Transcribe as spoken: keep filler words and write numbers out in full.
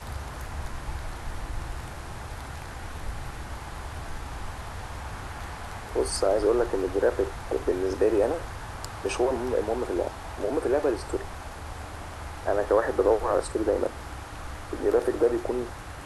بص، عايز اقول لك ان الجرافيك بالنسبه لي انا مش هو المهم المهم في اللعبه. المهم في اللعبه الستوري. انا كواحد بدور على ستوري دايما، الجرافيك ده بيكون